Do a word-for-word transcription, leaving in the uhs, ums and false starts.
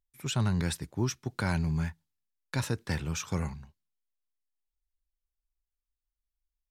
τους αναγκαστικούς που κάνουμε κάθε τέλος χρόνου.